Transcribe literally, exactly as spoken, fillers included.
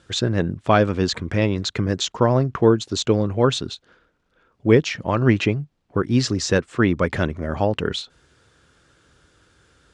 and five of his companions commenced crawling towards the stolen horses, which, on reaching, were easily set free by cutting their halters.